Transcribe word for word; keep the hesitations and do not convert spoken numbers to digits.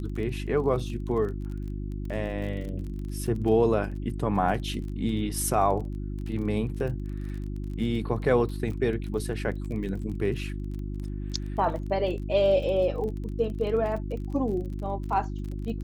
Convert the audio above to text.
do peixe. Eu gosto de pôr é, cebola e tomate e sal, pimenta e qualquer outro tempero que você achar que combina com peixe. Tá, mas peraí, é, é, o, o tempero é, é cru, então eu faço, tipo, pico